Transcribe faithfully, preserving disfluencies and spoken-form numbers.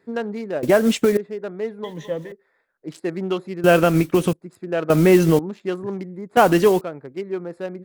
değil ha. Gelmiş böyle şeyden mezun olmuş abi. İşte Windows yedilerden, Microsoft X P'lerden mezun olmuş. Yazılım bildiği sadece o kanka. Geliyor mesela